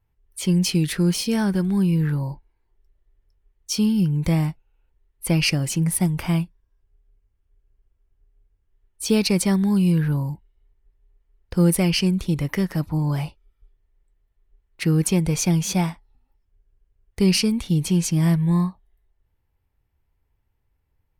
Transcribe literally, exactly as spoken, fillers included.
请取出需要的沐浴乳，均匀地在手心散开。接着将沐浴乳涂在身体的各个部位，逐渐地向下，对身体进行按摩。